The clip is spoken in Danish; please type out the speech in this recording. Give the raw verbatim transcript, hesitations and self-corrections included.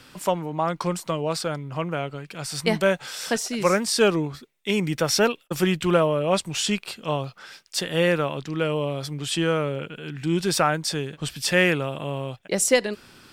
For hvor mange kunstnere jo også er en håndværker, ikke? Altså sådan, ja, hvad, præcis. Hvordan ser du egentlig dig selv? Fordi du laver også musik og teater, og du laver, som du siger, lyddesign til hospitaler. Og jeg ser den